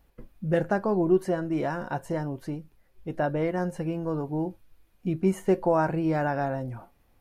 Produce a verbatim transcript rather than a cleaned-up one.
Bertako gurutze handia atzean utzi, eta beherantz egingo dugu Ipiztekoarriaragaraino.